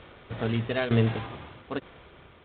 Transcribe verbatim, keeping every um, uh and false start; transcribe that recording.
literalmente.